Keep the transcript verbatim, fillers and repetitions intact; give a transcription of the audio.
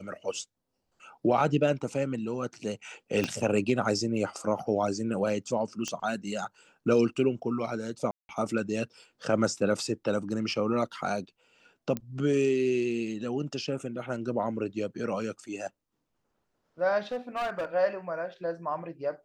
تامر حسني. وعادي بقى انت فاهم اللي هو تلاقي الخريجين عايزين يفرحوا وعايزين وهيدفعوا فلوس عادي. يعني لو قلت لهم كل واحد هيدفع الحفله ديت خمسة آلاف ستة آلاف جنيه مش هيقولوا لك حاجه. طب لو انت شايف ان احنا نجيب عمرو دياب ايه رايك فيها؟ لا شايف ان هو هيبقى غالي وملهاش لازمه عمرو دياب